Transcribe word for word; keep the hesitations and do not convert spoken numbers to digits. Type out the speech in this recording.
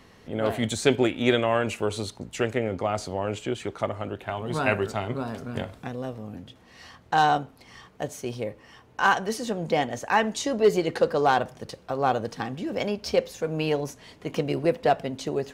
You know, right. if you just simply eat an orange versus drinking a glass of orange juice, you'll cut one hundred calories right, every time. Right, right. Yeah. I love orange. Um, let's see here. Uh, this is from Dennis. I'm too busy to cook a lot of the t a lot of the time. Do you have any tips for meals that can be whipped up in two or three